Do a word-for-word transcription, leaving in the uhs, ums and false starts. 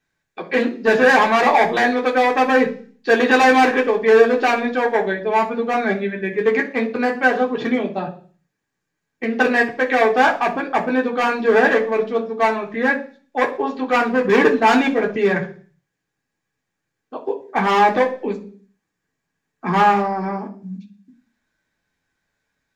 अब इन जैसे हमारा ऑफलाइन में तो क्या होता है भाई, चली चलाई मार्केट होती है, जैसे चांदनी चौक हो गई तो वहां पे दुकान महंगी मिलेगी, लेकिन इंटरनेट पे ऐसा कुछ नहीं होता। इंटरनेट पे क्या होता है, अपन अपनी दुकान जो है एक वर्चुअल दुकान होती है, और उस दुकान पे भीड़ लानी पड़ती है। तो हाँ तो उस हाँ हाँ हाँ